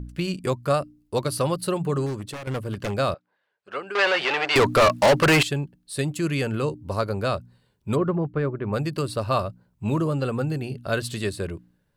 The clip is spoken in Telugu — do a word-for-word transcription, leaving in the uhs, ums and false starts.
పి యొక్క ఒక సంవత్సరం పొడవు విచారణ ఫలితంగా, రెండువేల ఎనిమిది యొక్క ఆపరేషన్ సెంచూరియన్లో భాగంగా నూట ముప్పై ఒకటి మందితో సహా మూడు వందల మందిని అరెస్టు చేశారు.